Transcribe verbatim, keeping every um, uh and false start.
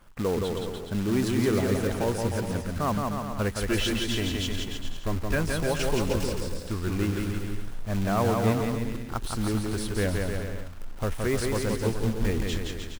closed, and Louise realized that Halsey had never come. Her expression changed from tense watchfulness to relief, and now again absolute despair. Her face was an open page.